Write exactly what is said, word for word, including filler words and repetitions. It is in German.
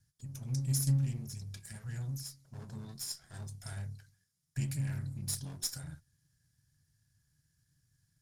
Die Punktdisziplinen sind Aerials, Hurdles, Halfpipe, Big Air und Slopestyle.